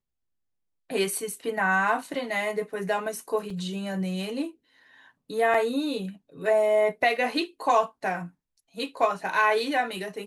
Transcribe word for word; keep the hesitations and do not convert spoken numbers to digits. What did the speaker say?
Esse espinafre, né, depois dá uma escorridinha nele, e aí, eh, pega ricota, ricota, aí amiga tem